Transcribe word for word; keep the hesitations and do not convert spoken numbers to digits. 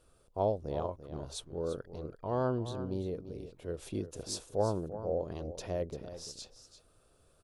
All the alchemists were in arms immediately to refute this formidable antagonist.